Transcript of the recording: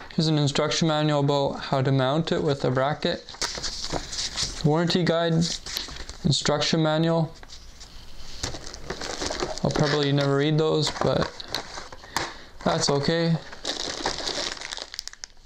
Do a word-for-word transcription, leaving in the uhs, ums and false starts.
Here's an instruction manual about how to mount it with a bracket. Warranty guide, instruction manual. I'll probably never read those, but that's okay.